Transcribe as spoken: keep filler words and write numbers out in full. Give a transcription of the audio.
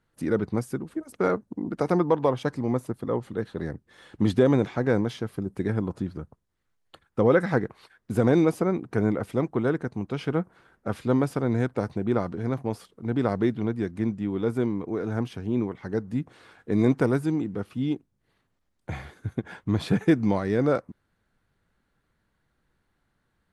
تقيله بتمثل، وفي ناس ب- بتعتمد برضه على شكل الممثل في الاول وفي الاخر يعني. مش دايما الحاجه ماشيه في الاتجاه اللطيف ده. طب اقول لك حاجه، زمان مثلا كان الافلام كلها اللي كانت منتشره افلام مثلا اللي هي بتاعت نبيل عبيد هنا في مصر، نبيل عبيد وناديه الجندي ولازم والهام شاهين والحاجات دي، ان انت لازم يبقى في مشاهد معينه.